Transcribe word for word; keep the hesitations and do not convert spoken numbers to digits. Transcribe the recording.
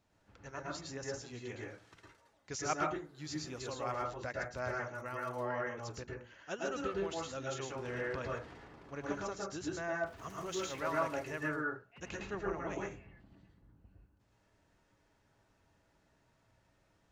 And I'm using the S M G again. Because I've been using the assault rifle back to back on ground war, you know, it's been a little bit more sluggish over there, but when it comes down to this map, I'm rushing around like I never, like I never went away.